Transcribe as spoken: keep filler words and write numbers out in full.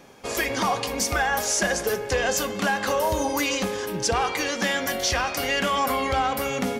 Stephen Hawking's math says that there's a black hole we darker than the chocolate on a Robert